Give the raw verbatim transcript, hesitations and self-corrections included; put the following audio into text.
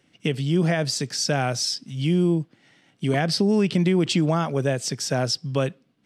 if you have success, you you absolutely can do what you want with that success, but